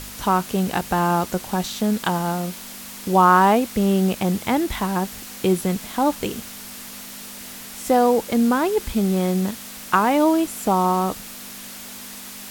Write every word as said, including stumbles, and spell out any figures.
talking about the question of why being an empath isn't healthy. So in my opinion, I always saw